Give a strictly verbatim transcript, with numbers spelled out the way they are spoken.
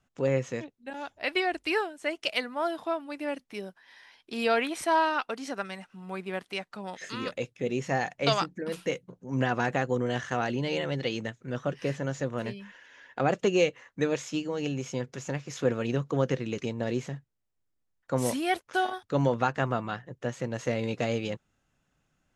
Puede ser. No, es divertido, ¿sabes qué? El modo de juego es muy divertido. Y Orisa, Orisa también es muy divertida, es como, Sí, mm, es que Orisa es toma. simplemente una vaca con una jabalina y una metralleta. Mejor que eso no se pone. Sí, Aparte que de por sí como que el diseño del personaje es súper bonito, es como terrible tiene Orisa. Como, ¿cierto? como vaca mamá. Entonces, no sé, a mí me cae bien.